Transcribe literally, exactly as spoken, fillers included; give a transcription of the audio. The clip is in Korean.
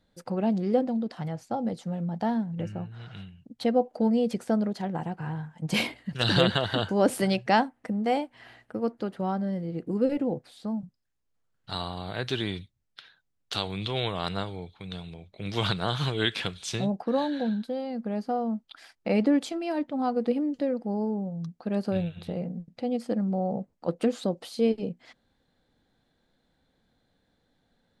거기를 한 일 년 정도 다녔어, 매 주말마다. 그래서 음, 음. 제법 공이 직선으로 잘 날아가. 이제 불을 부었으니까. 근데 그것도 좋아하는 애들이 의외로 없어. 아, 애들이 다 운동을 안 하고 그냥 뭐 공부를 하나? 왜 이렇게 없지? 어, 그런 건지. 그래서 애들 취미 활동하기도 힘들고, 그래서 음, 이제 테니스를 뭐 어쩔 수 없이